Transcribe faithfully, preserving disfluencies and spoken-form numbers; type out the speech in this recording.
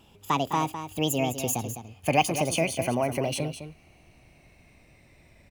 five eight five, three zero two seven. For directions to the church or for more information,